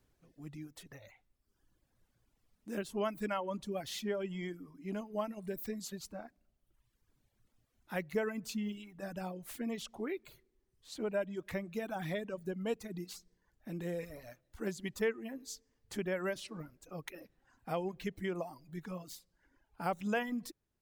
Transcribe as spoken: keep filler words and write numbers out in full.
with you today. There's one thing I want to assure you. You know, one of the things is that I guarantee that I'll finish quick so that you can get ahead of the Methodists and the Presbyterians to the restaurant, okay? I won't keep you long because I've learned